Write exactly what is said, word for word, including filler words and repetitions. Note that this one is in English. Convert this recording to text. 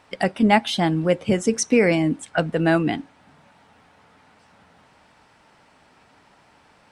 a connection with his experience of the moment.